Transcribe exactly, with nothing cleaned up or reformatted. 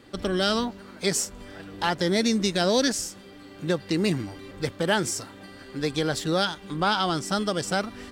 Por otro lado, es a tener indicadores de optimismo, de esperanza, de que la ciudad va avanzando a pesar